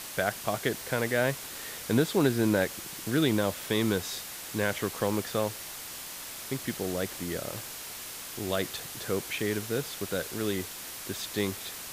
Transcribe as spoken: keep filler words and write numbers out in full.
back pocket kind of guy. And this one is in that really now famous natural chrome excel. I think people like the uh, light taupe shade of this with that really distinct